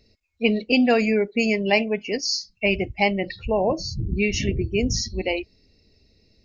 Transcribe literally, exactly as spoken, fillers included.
In Indo-European languages, a dependent clause usually begins with a